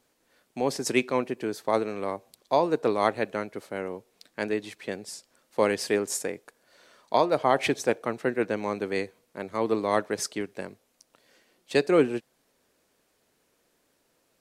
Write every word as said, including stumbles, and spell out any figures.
Moses recounted to his father-in-law all that the Lord had done to Pharaoh and the Egyptians for Israel's sake, all the hardships that confronted them on the way, and how the Lord rescued them. Jethro